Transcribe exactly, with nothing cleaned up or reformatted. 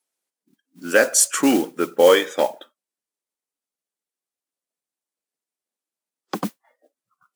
That's true, the boy thought.